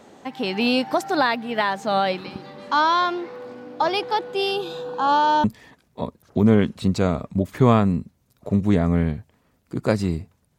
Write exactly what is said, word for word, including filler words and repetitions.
खेरि कस्तो लागिरहेछ अहिले? Um, 어리까지 어... 어, 오늘 진짜 목표한 공부 양을 끝까지